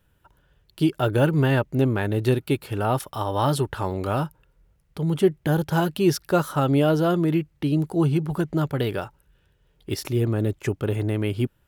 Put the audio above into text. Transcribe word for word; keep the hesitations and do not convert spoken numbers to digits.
कि अगर मैं अपने मैनेजर के खिलाफ़ आवाज़ उठाऊँगा, तो मुझे डर था कि इसका खामियाजा मेरी टीम को ही भुगतना पड़ेगा, इसलिए मैंने चुप रहने में ही